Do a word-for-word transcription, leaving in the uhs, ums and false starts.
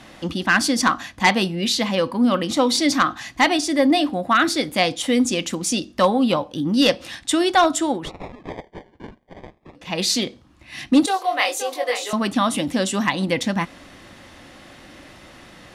因批发市场、台北鱼市还有公有零售市场，台北市的内湖花市在春节除夕都有营业，初一到初五开市。民众购买新车的时候会挑选特殊含义的车牌。